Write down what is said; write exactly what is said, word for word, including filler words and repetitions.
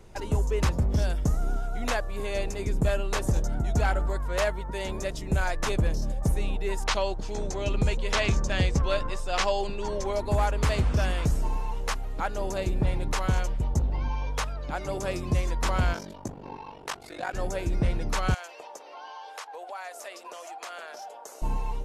out of your business. Huh. You nappy head niggas better listen. You gotta work for everything that you not given. See this cold cruel world and make you hate things, but it's a whole new world, go out and make things. I know hating ain't a crime. I know hating ain't a crime. See, I know hating ain't a crime. But why is hating on your mind?